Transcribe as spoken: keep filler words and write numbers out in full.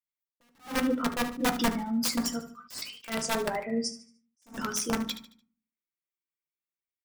Following publicly denounced himself on stage as a writers' symposium.